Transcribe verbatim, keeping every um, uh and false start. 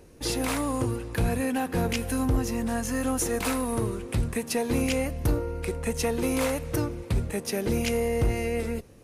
शूर करना कभी तू मुझे नजरों से दूर, किथे चलिए तू, किथे चलिए तू, किथे चलिए।